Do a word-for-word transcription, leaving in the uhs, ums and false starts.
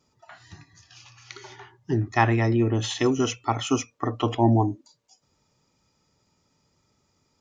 Encara hi ha llibres seus esparsos per tot el món.